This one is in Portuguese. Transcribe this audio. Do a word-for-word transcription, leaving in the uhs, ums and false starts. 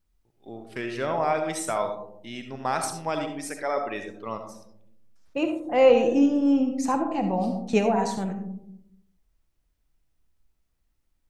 O feijão, água e sal. E no máximo uma linguiça calabresa. Pronto. E, ei, e sabe o que é bom? Que eu acho uma